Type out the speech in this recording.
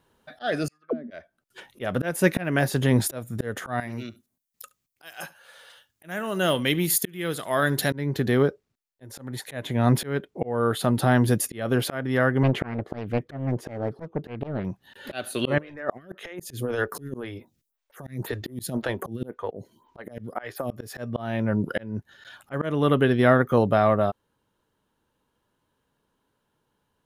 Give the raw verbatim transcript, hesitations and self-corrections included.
All right, this is the bad guy. Yeah, but that's the kind of messaging stuff that they're trying. Mm-hmm. I, and I don't know, maybe studios are intending to do it and somebody's catching on to it, or sometimes it's the other side of the argument trying to play victim and say, like, look what they're doing. Absolutely. But, I mean, there are cases where they're clearly trying to do something political. Like, I, I saw this headline, and, and I read a little bit of the article about uh,